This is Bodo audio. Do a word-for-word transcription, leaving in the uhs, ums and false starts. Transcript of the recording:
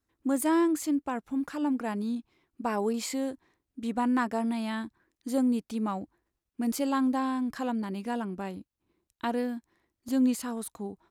मोजांसिन पारफर्म खालामग्रानि बावैसो बिबान नागारनाया जोंनि टीमआव मोनसे लांदां खालामनानै गालांबाय आरो जोंनि साहसखौ